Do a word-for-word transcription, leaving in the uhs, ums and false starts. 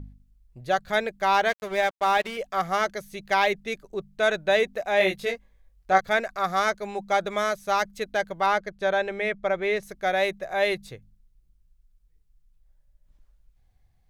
जखन कारक व्यापारी अहाँक सिकाइतिक उत्तर दैत अछि तखन अहाँक मुकदमा साक्ष्य तकबाक चरणमे प्रवेश करैत अछि।